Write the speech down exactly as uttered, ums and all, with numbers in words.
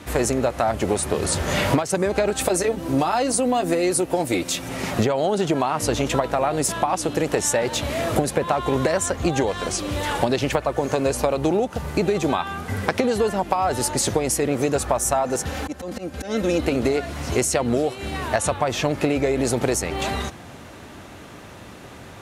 Cafezinho da tarde gostoso. Mas também eu quero te fazer mais uma vez o convite. Dia onze de março a gente vai estar lá no Espaço trinta e sete com um espetáculo dessa e de outras, onde a gente vai estar contando a história do Luca e do Edmar. Aqueles dois rapazes que se conheceram em vidas passadas e estão tentando entender esse amor, essa paixão que liga eles no presente.